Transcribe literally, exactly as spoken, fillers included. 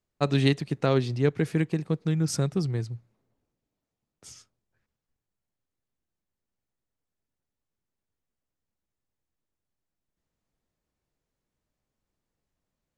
Tá do jeito que tá hoje em dia, eu prefiro que ele continue no Santos mesmo.